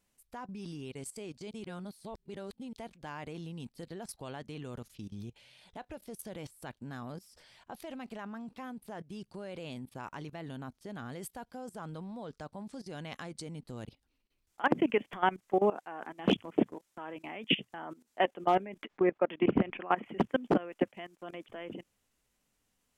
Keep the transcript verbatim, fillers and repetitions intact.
stabilire se genirono subito di tardare l'inizio della scuola dei loro figli. La professoressa Knaus afferma che la mancanza di coerenza a livello nazionale sta causando molta confusione ai genitori. I think it's time for uh, a national school starting age. Um, at the moment, we've got a decentralised system, so it depends on each state